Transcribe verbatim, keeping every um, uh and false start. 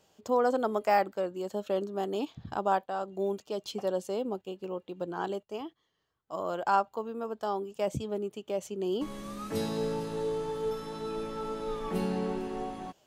थोड़ा सा नमक ऐड कर दिया था फ्रेंड्स मैंने। अब आटा गूंद के अच्छी तरह से मक्के की रोटी बना लेते हैं और आपको भी मैं बताऊंगी कैसी बनी थी कैसी नहीं।